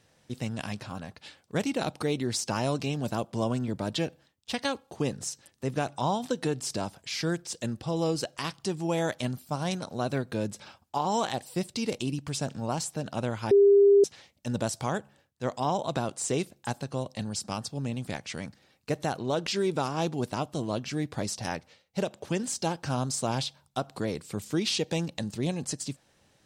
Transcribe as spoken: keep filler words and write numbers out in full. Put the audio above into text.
Everything iconic. Ready to upgrade your style game without blowing your budget? Check out Quince. They've got all the good stuff, shirts and polos, activewear, and fine leather goods, all at fifty to eighty percent less than other high. And the best part? They're all about safe, ethical, and responsible manufacturing. Get that luxury vibe without the luxury price tag. Hit up quince.com slash upgrade for free shipping and three sixty.